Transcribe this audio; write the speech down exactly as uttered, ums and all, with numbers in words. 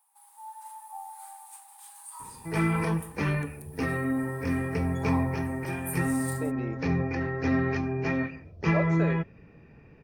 Entendi. Pode ser.